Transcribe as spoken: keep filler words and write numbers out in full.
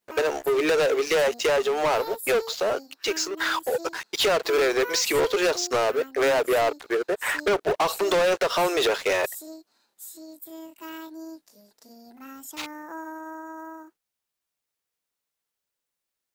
benim bu villada villaya ihtiyacım var mı? Yoksa gideceksin o iki artı bir evde mis gibi oturacaksın abi veya bir artı birde ve bu aklında o evde kalmayacak yani.